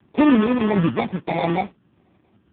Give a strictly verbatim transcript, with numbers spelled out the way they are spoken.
พรุ่งนี้มันวันหยุดราชการนะ